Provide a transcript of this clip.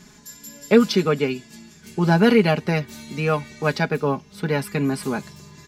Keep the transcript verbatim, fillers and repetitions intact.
Eutsi goiei, udaberrira arte, dio WhatsAppeko zure azken mezuak.